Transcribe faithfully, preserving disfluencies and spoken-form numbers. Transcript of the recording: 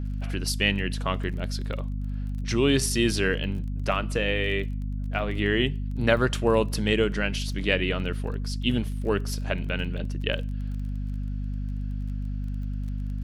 after the Spaniards conquered Mexico. Julius Caesar and Dante Alighieri never twirled tomato-drenched spaghetti on their forks. Even forks hadn't been invented yet.